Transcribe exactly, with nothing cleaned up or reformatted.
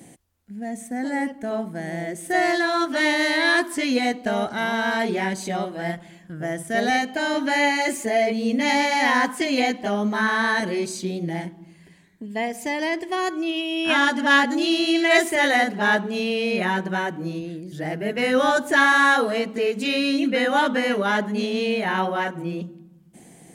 Wesele to weselowe, a czyje to, a Jasiowe. Wesele to weseline, a czyje to Marysine. Wesele dwa dni, a dwa dni, wesele dwa dni, a dwa dni. Żeby było cały tydzień, byłoby ładni, a ładni.